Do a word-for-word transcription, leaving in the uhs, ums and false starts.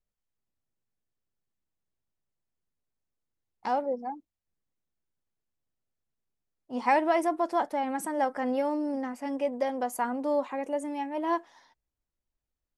اه بالظبط. يحاول بقى يظبط وقته، يعني مثلا لو كان يوم نعسان جدا بس عنده حاجات لازم يعملها،